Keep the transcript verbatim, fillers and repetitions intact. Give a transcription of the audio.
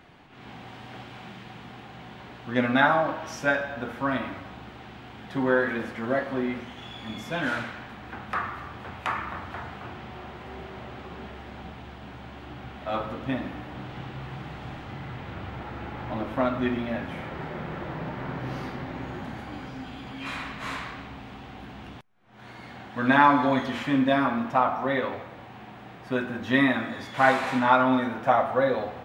We're going to now set the frame to where it is directly in center. Of the pin on the front leading edge. We're now going to shin down the top rail so that the jamb is tight to not only the top rail